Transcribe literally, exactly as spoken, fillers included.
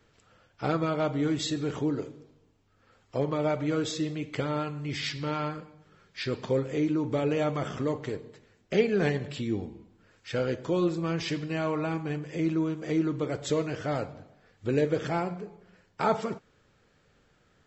אמר רבי יוסי וכולו, אומר רבי יוסי, מכאן נשמע שכל אלו בעלי המחלוקת אין להם קיום, שהרי כל זמן שבני העולם הם אלו הם אלו ברצון אחד ולב אחד, אף